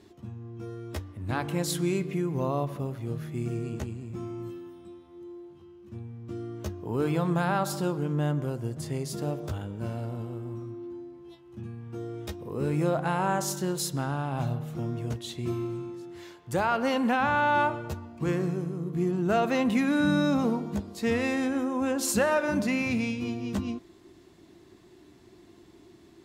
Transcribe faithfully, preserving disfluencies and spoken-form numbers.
and I can't sweep you off of your feet. Will your mouth still remember the taste of my love? Will your eyes still smile from your cheeks? Darling, I will be loving you till we're seventy.